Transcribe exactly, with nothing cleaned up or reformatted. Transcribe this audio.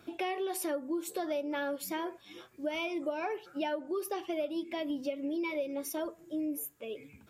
Carlos Augusto de Nassau-Weilburg y Augusta Federica Guillermina de Nassau-Idstein.